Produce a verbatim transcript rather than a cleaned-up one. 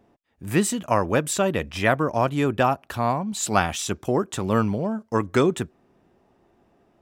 Visit our website at jabberaudio dot com slash support to learn more, or go to